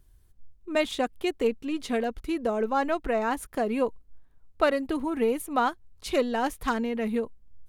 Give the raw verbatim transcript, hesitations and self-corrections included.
મેં શક્ય તેટલી ઝડપથી દોડવાનો પ્રયાસ કર્યો પરંતુ હું રેસમાં છેલ્લા સ્થાને રહ્યો.